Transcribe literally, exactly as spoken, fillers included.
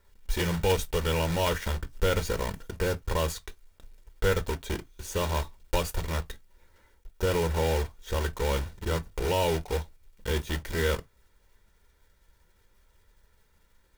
Siinä on Bostonilla Marchand, Bergeron, DeBrusk, Bertuzzi, Saha, Pasternak, Taylor Hall, Charlie Coyle, Jakub Lauko, A J Greer.